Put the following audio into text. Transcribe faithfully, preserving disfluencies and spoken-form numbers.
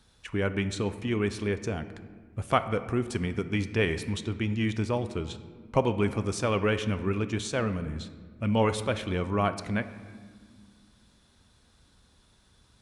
which we had been so furiously attacked, a fact that proved to me that these dais must have been used as altars, probably for the celebration of religious ceremonies, and more especially of rites connected